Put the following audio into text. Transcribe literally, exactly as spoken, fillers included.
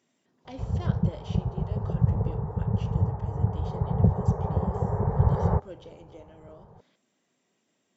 I felt that she didn't contribute much to the presentation in the first place, or the whole project in general.